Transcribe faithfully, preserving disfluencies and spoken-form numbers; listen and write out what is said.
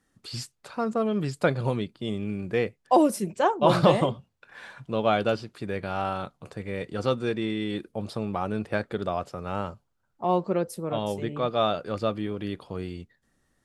비슷하다면 비슷한 경험이 있긴 있는데, 어, 진짜? 어, 뭔데? 너가 알다시피 내가 되게 여자들이 엄청 많은 대학교를 나왔잖아. 어, 그렇지, 어, 우리 그렇지. 과가 여자 비율이 거의